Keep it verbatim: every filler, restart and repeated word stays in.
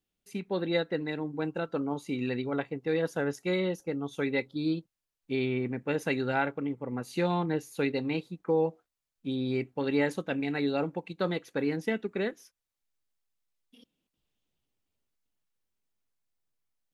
sí podría tener un buen trato, ¿no? Si le digo a la gente, oye, ¿sabes qué? Es que no soy de aquí, eh, ¿me puedes ayudar con información? Es- soy de México y podría eso también ayudar un poquito a mi experiencia, ¿tú crees?